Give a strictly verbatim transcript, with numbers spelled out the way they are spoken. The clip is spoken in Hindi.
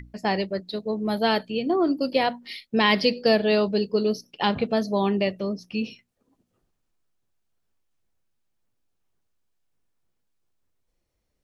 सारे बच्चों को मजा आती है ना उनको कि आप मैजिक कर रहे हो, बिल्कुल उस आपके पास वॉन्ड है तो उसकी।